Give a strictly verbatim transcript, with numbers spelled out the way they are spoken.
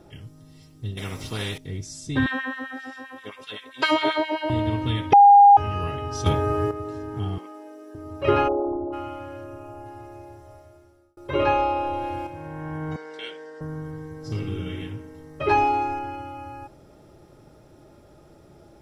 You know? And you're gonna play a C, you're gonna play an E flat, and you're gonna play an A on your right. So, um, okay. So we'll do it again.